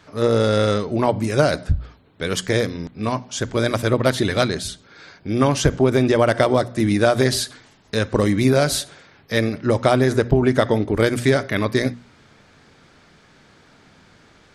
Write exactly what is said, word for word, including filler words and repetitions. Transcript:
eh, una obviedad, pero es que no se pueden hacer obras ilegales, no se pueden llevar a cabo actividades eh, prohibidas en locales de pública concurrencia que no tienen...